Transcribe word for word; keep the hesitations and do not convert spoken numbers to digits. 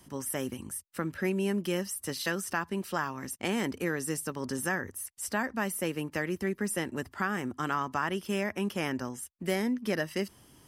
savings. From premium gifts to show-stopping flowers and irresistible desserts, start by saving thirty-three percent with Prime on all body care and candles. Then get a fifty